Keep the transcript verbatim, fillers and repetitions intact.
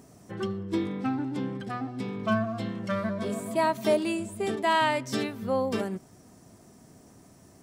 E se a felicidade voa